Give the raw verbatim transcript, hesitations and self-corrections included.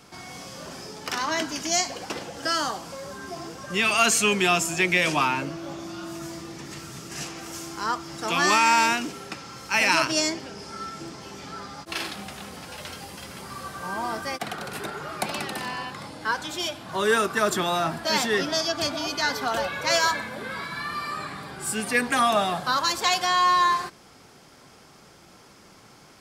好，换姐姐 ，Go。你有二十五秒的时间可以玩。好，转弯。哎呀。这边。哦，在。没有了。好，继续。哦，又有掉球了。对，赢了就可以继续掉球了，加油。时间到了。好，换下一个。